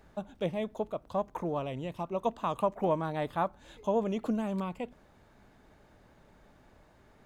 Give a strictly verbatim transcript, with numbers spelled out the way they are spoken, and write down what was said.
ไปให้คบกับครอบครัวอะไรเงี้ยครับแล้วก็พาครอบครัวมาไงครับเพราะว่าวันนี้คุณนายมาแค่